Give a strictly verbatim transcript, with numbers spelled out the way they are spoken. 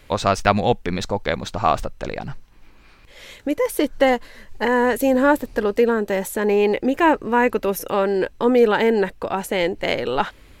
osa sitä mun oppimiskokemusta haastattelijana. Mitäs sitten äh, siinä haastattelutilanteessa, niin mikä vaikutus on omilla ennakkoasenteilla?